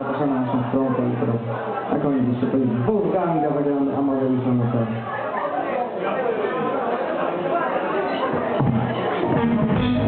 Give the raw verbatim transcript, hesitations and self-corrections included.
Zaczynam się z frontu i teraz na koniec jeszcze pojedziemy Wolfganga zagramy Amadeusza Mozarta.